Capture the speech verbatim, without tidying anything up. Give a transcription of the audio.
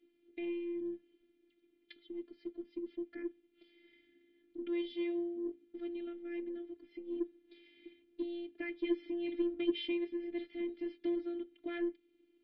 É, deixa eu ver se eu consigo focar. O dois G, o Vanilla Vibe, não vou conseguir. E tá aqui assim, ele vem bem cheio, esses hidratantes. Eu estou usando quase